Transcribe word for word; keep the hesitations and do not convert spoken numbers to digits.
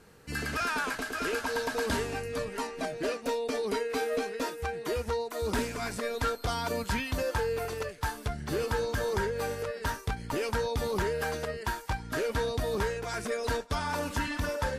Eu vou morrer, eu vou morrer, eu vou morrer, mas eu não paro de beber. Eu vou morrer, eu vou morrer, eu vou morrer, mas eu não paro de beber.